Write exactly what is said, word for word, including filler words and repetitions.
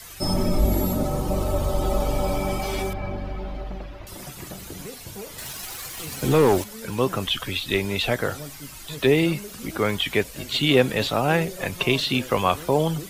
Hello and welcome to Crazy Danish Hacker. Today we're going to get the T M S I and K C from our phone